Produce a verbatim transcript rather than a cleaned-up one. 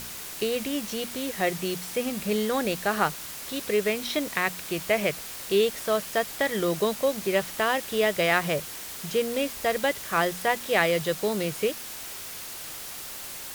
A D G P Hardeep Singh Dhillon ने कहा कि प्रिवेंशन एक्ट के तहत एक सौ सत्तर लोगों को गिरफ्तार किया गया है, जिनमें सरबत खालसा के आयोजकों में से